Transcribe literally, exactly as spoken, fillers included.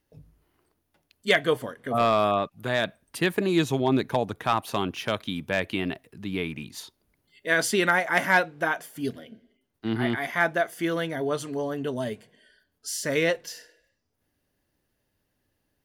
Yeah, go for it. Go for uh, it. That Tiffany is the one that called the cops on Chucky back in the eighties. Yeah, see, and I, I had that feeling. Mm-hmm. I, I had that feeling. I wasn't willing to, like, say it.